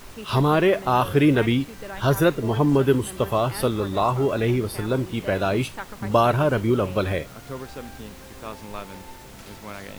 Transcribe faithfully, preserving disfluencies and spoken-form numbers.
हमारे आखिरी नबी हजरत मोहम्मद मुस्तफ़ा सल्लल्लाहु अलैहि वसल्लम की पैदाइश बारह रबीउल अव्वल है।